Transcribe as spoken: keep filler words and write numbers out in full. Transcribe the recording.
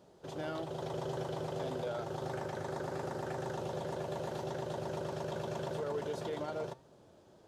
now, and uh, where we just came out of.